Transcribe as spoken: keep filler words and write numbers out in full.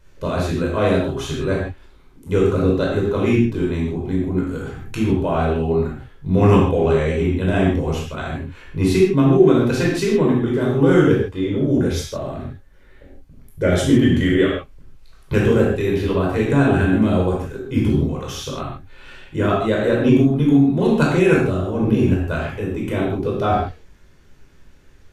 tai sille ajatuksille, jotka, tota, jotka liittyy niin kuin, niin kuin kilpailuun, monopoleihin ja näin poispäin. Niin sitten mä luulen, että se silloin ikään kuin löydettiin uudestaan tämä Smithin kirja. Ja todettiin sillä että hei, täällähän nämä ovat itumuodossaan. Ja, ja, ja niin kuin, niin kuin monta kertaa on niin, että, että ikään kuin tota,